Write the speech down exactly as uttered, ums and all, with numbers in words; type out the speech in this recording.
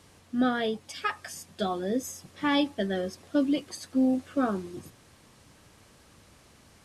My tax dollars pay for those public school proms.